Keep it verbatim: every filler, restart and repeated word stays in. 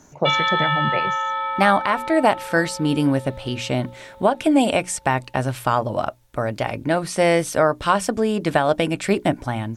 closer to their home base. Now, after that first meeting with a patient, what can they expect as a follow-up or a diagnosis or possibly developing a treatment plan?